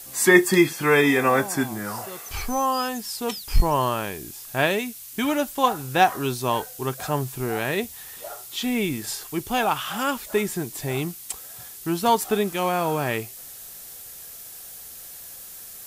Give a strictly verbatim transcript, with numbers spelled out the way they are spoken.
City three, United oh, nil. Surprise, surprise, hey? Who would have thought that result would have come through, eh? Jeez, we played a half-decent team. Results didn't go our way.